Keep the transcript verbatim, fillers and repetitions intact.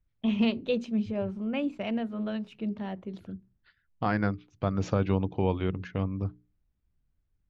Geçmiş olsun. Neyse en azından üç gün tatilsin. Aynen. Ben de sadece onu kovalıyorum şu anda.